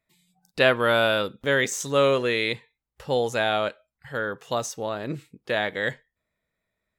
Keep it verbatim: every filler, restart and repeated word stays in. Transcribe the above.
Deborah very slowly pulls out her plus one dagger.